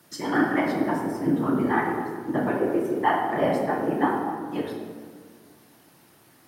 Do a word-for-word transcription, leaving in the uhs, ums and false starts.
Si han emprès en cas de sessions ordinàries de periodicitat preestablerida i extensa.